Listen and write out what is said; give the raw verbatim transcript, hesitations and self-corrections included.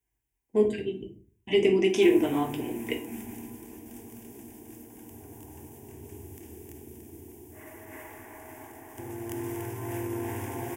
本当に誰でもできるんだなと思って。